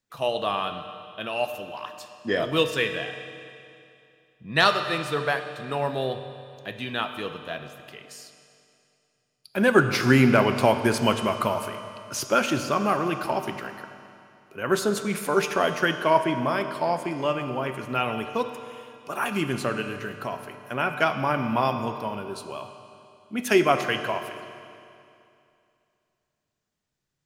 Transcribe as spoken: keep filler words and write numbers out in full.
called on an awful lot. Yeah. I will say that. Now that things are back to normal, I do not feel that that is the case. I never dreamed I would talk this much about coffee, especially since I'm not really a coffee drinker. But ever since we first tried Trade Coffee, my coffee-loving wife is not only hooked, but I've even started to drink coffee, and I've got my mom hooked on it as well. Let me tell you about Trade Coffee.